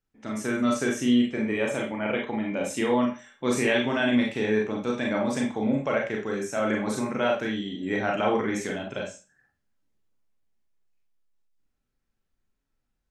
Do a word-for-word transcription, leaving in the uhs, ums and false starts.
Entonces no sé si tendrías alguna recomendación o si hay algún anime que de pronto tengamos en común para que pues hablemos un rato y, y dejar la aburrición atrás.